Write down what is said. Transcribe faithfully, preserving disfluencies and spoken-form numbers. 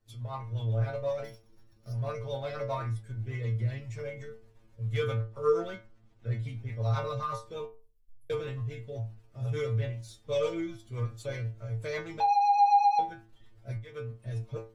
It's a monoclonal antibody. Uh, monoclonal antibodies could be a game changer. And given early, they keep people out of the hospital. Given in people uh, who have been exposed to, a, say, a family member, uh, given as